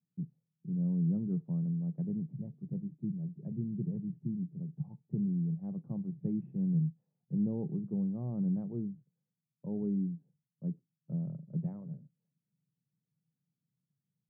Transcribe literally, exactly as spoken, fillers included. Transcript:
you know, in younger Farnham, like I didn't connect with every student. I, I didn't get every student to like talk to me and have a conversation and, and know what was going on. And that was always like uh, a downer.